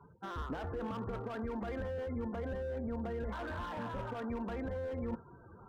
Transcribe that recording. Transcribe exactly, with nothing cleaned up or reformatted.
Nasema mtoto wa nyumba ile, nyumba ile, nyumba ile, mtoto wa nyumba ile, nyumba